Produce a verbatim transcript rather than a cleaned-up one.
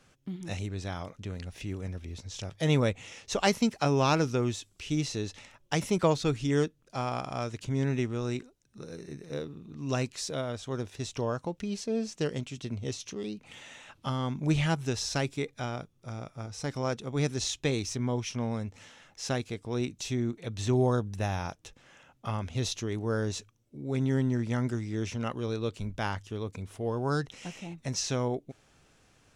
Mm-hmm. He was out doing a few interviews and stuff. Anyway, so I think a lot of those pieces, I think also here uh, the community really uh, likes uh, sort of historical pieces. They're interested in history. Um, we have the psychic, uh, uh, uh, psychological, we have the space, emotional and psychically, to absorb that um, history, whereas when you're in your younger years, you're not really looking back, you're looking forward. Okay. And so